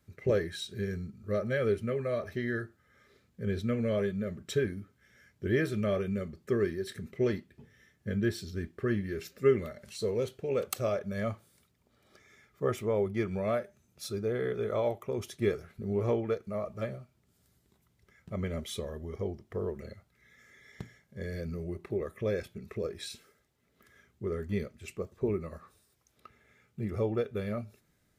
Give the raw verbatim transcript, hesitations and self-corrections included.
place. And right now there's no knot here, and there's no knot in number two. There is a knot in number three. It's complete, and this is the previous through line. So let's pull that tight now. First of all, we get them right. See there, they're all close together. And we'll hold that knot down. I mean, I'm sorry, we'll hold the pearl down. And we'll pull our clasp in place with our gimp, just by pulling our needle. Hold that down.